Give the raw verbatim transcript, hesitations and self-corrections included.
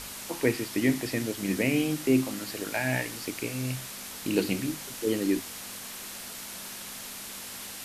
Pues este, yo empecé en dos mil veinte con un celular y no sé qué, y los invito, vayan a YouTube.